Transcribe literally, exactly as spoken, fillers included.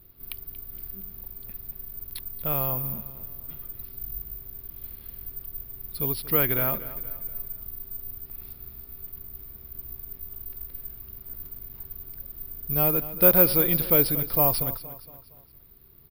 Um, so let's drag it out. Now that that has an interface in a class and a